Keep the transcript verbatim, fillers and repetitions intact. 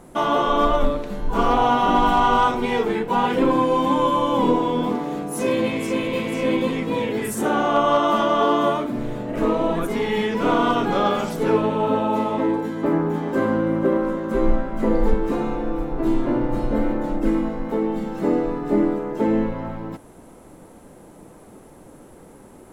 Ангелы поют, синих небесах, Родина нас ждет.